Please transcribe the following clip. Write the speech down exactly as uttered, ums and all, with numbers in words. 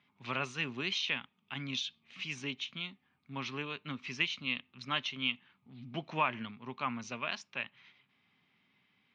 в рази вища, аніж фізичні, можливо, ну, фізичні в значенні в буквальному руками завести